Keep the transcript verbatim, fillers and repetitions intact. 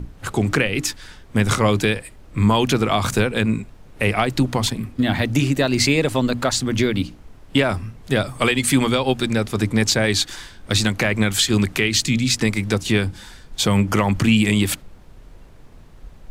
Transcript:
concreet met een grote motor erachter en A I-toepassing. Ja, het digitaliseren van de customer journey. Ja, ja, alleen ik viel me wel op, inderdaad, wat ik net zei is, als je dan kijkt naar de verschillende case studies, denk ik dat je zo'n Grand Prix en je